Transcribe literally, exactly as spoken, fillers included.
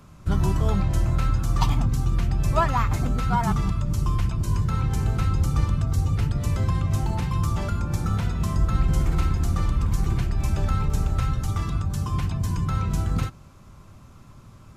Nagutom. Wala, hindi ko alam.